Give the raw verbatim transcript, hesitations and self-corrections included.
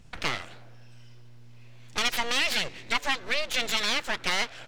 And it's amazing, different regions in Africa